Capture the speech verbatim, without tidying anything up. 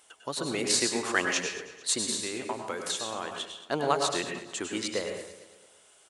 was a mere civil friendship, sincere on both sides, and lasted to his death.